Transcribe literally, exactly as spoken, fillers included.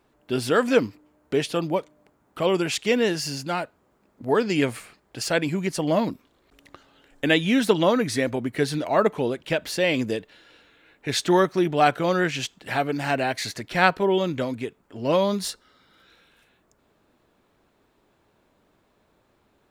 deserve them based on what color their skin is is not worthy of deciding who gets a loan. And I used the loan example because in the article it kept saying that historically black owners just haven't had access to capital and don't get loans.